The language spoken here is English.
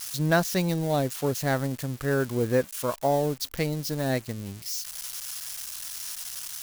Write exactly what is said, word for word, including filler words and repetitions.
There's nothing in life worth having compared with it for all its pains and agonies.